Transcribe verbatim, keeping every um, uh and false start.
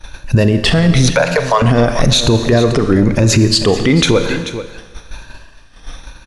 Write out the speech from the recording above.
and then he turned his back upon her and stalked out of the room as he had stalked into it.